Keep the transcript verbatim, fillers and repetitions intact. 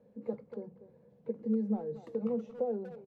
как-то, как-то не знаю, все равно считаю